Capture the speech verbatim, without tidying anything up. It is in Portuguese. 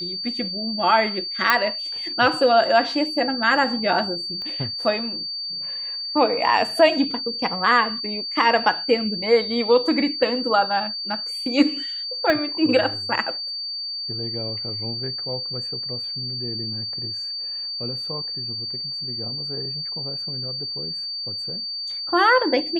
e o Pitbull morde o cara. Nossa, eu, eu achei a cena maravilhosa, assim. Foi, foi ah, sangue pra tudo que é lado, e o cara batendo nele, e o outro gritando lá na, na piscina. Foi muito Coisa. engraçado. Que legal, cara. Vamos ver qual que vai ser o próximo filme dele, né, Cris? Olha só, Cris, eu vou ter que desligar, mas aí a gente conversa melhor depois. Pode ser? Claro, daí tu me